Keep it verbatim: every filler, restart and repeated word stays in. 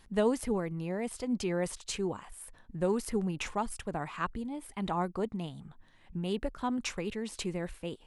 those who are nearest and dearest to us, those whom we trust with our happiness and our good name, may become traitors to their faith.